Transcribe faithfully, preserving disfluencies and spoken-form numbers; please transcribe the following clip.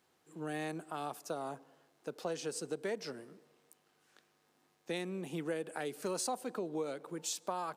ran after the pleasures of the bedroom. Then he read a philosophical work which sparked